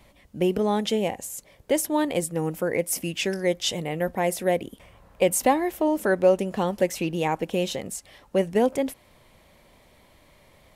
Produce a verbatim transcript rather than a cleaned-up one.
Babylon J S. This one is known for its feature-rich and enterprise-ready. It's powerful for building complex three D applications with built-in